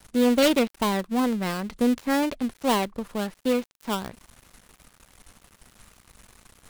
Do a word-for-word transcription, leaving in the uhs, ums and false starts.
The invaders fired one round, then turned and fled before a fierce charge.